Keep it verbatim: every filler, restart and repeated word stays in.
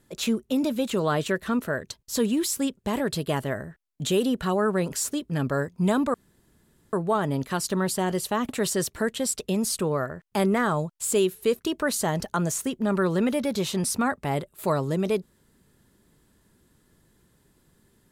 to individualize your comfort so you sleep better together. J D Power ranks Sleep Number number one in customer satisfaction mattresses purchased in-store. And now, save fifty percent on the Sleep Number Limited Edition Smart Bed for a limited